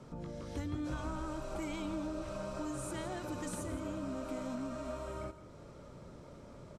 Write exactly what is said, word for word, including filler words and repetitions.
Then nothing was ever the same again.